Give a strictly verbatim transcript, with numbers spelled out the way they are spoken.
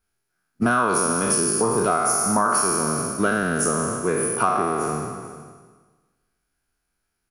Maoism mixes orthodox Marxism, Leninism with populism.